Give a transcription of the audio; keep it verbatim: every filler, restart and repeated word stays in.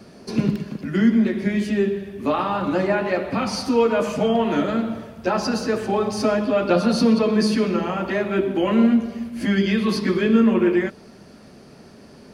Lügen der Kirche war, naja, der Pastor da vorne, das ist der Vollzeitler, das ist unser Missionar, der wird Bonn für Jesus gewinnen oder der